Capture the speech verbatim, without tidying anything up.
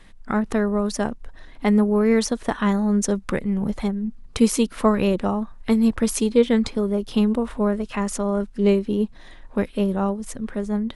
Arthur rose up, and the warriors of the islands of Britain with him, to seek for Adol, and they proceeded until they came before the castle of Levi, where Adol was imprisoned.